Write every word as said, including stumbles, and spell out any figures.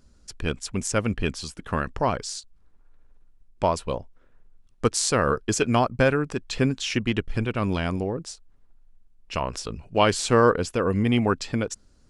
pence when seven pence is the current price. Boswell. But, sir, is it not better that tenants should be dependent on landlords? Johnson. Why, sir, as there are many more tenants